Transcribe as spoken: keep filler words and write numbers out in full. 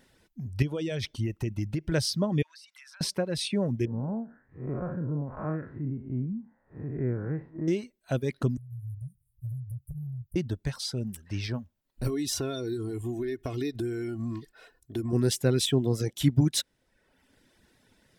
Des voyages qui étaient des déplacements, mais aussi des installations. Des... Et avec comme... et de personnes, des gens. Ah oui, ça, vous voulez parler de, de mon installation dans un kibbutz?